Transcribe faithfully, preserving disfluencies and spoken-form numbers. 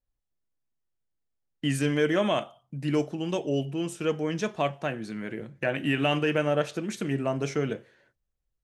İzin veriyor ama dil okulunda olduğun süre boyunca part-time izin veriyor. Yani İrlanda'yı ben araştırmıştım. İrlanda şöyle.